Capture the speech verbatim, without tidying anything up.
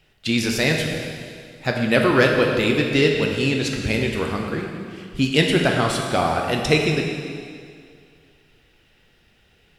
Jesus answered, "Have you never read what David did when he and his companions were hungry? He entered the house of God, and taking the